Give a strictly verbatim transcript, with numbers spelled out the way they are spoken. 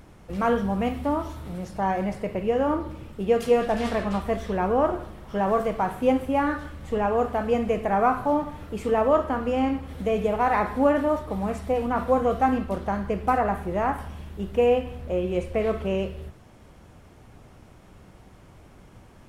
malos momentos en, esta, en este periodo, y yo quiero también reconocer su labor, su labor de paciencia, su labor también de trabajo y su labor también de llegar a acuerdos como este, un acuerdo tan importante para la ciudad, y que eh, yo espero que